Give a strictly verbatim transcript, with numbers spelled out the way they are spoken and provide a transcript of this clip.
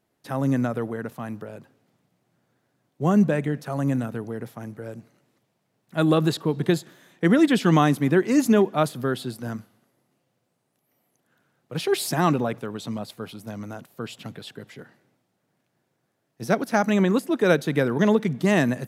telling another where to find bread. One beggar telling another where to find bread. I love this quote because it really just reminds me there is no us versus them. But it sure sounded like there was some us versus them in that first chunk of Scripture. Is that what's happening? I mean, let's look at it together. We're going to look again at